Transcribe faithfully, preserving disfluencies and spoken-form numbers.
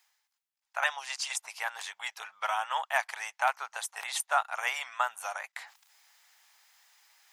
Tra i musicisti che hanno eseguito il brano è accreditato il tastierista Ray Manzarek.